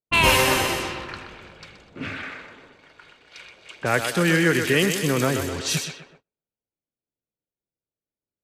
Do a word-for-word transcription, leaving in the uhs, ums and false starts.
滝というより元気のない虫。